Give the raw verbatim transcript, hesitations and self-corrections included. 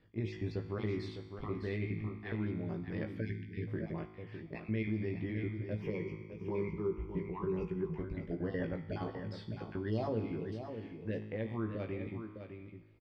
issues of race pervade everyone, they affect everyone. And maybe they do affect one group of people or another group of people way out of balance. But the reality is that everybody